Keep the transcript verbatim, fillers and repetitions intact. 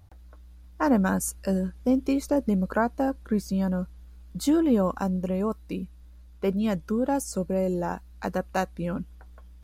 Además, el dentista demócrata cristiano Giulio Andreotti tenía dudas sobre la adaptación.